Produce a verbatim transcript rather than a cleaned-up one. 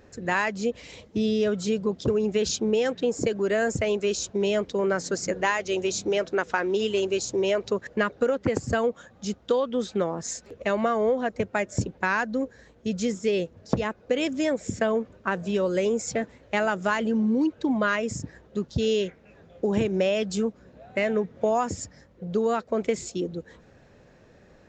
cidade, e eu digo que o investimento em segurança é investimento na sociedade, é investimento na família, é investimento na proteção de todos nós. É uma honra ter participado e dizer que a prevenção à violência, ela vale muito mais do que o remédio, né, no pós do acontecido.